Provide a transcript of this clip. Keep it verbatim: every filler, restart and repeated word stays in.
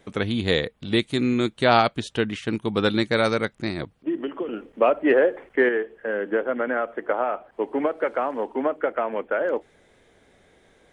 रही है, लेकिन क्या आप इस ट्रेडिशन को बदलने का इरादा रखते हैं अब? जी बिल्कुल, बात यह है कि जैसा मैंने आपसे कहा, हुकूमत का काम हुकूमत का काम होता है।